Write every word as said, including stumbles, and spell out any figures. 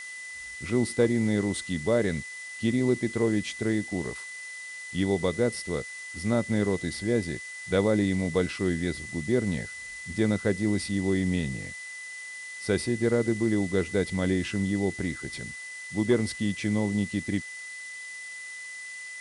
жил старинный русский барин Кирилл Петрович Троекуров. Его богатство, знатный род и связи давали ему большой вес в губерниях, где находилось его имение. Соседи рады были угождать малейшим его прихотям. Губернские чиновники три